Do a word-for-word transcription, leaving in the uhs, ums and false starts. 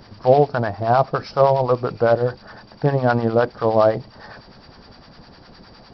volt and a half or so, a little bit better, depending on the electrolyte.